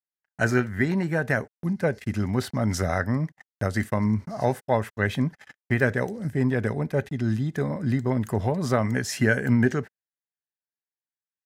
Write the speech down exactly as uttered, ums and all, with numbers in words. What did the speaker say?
Also weniger der Untertitel, muss man sagen, da Sie vom Aufbau sprechen, weder der, weniger der Untertitel Liebe, Liebe und Gehorsam ist hier im Mittelpunkt.